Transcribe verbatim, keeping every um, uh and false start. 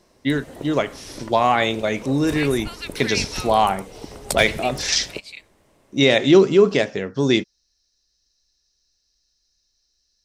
You're you're like flying, like literally can just fly. Like um, yeah, you'll you'll get there, believe me.